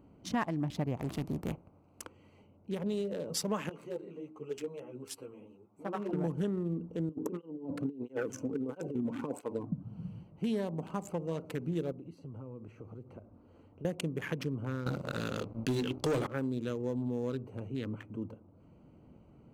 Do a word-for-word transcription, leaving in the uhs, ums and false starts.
إنشاء المشاريع الجديدة؟ يعني صباح الخير إليكم لجميع المستمعين. المهم أن كل المواطنين يعرفوا أن هذه المحافظة هي محافظة كبيرة باسمها وبشهرتها، لكن بحجمها بالقوى العاملة ومواردها هي محدودة.